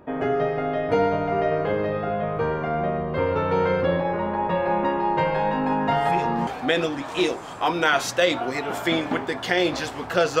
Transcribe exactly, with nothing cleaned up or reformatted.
Mentally ill, I'm not stable. Hit a fiend with the cane just because